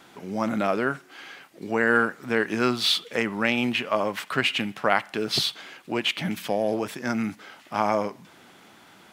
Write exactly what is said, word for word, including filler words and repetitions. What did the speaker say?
one another, where there is a range of Christian practice which can fall within uh,